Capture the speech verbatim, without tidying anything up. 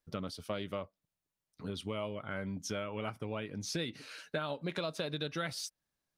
done us a favour as well, and uh, we'll have to wait and see. Now, Mikel Arteta did address